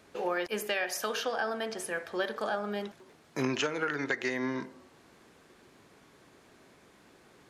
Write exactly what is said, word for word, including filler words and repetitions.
Or is there a social element? Is there a political element? In general, in the game,